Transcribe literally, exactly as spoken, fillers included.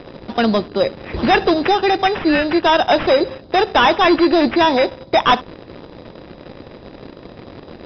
आपण बघतोय. जर तुमच्याकडे पण सीएनजी कार असेल तर काय काळजी घ्यायची आहे ते